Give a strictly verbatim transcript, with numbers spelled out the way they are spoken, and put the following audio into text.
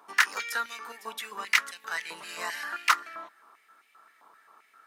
Utama kukujua nitapalilia.